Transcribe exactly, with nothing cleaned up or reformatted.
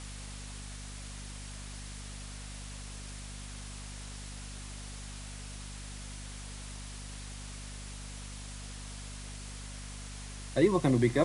ايوه كانوا بيكافئوا